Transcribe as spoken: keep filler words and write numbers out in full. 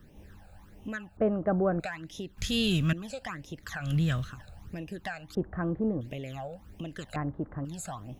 มันเป็นกระบวนการคิดที่มันไม่ใช่การคิดครั้งเดียวค่ะมันคือการคิดครั้งที่หนึ่งไปแล้วมันเกิดการคิดครั้งที่สอง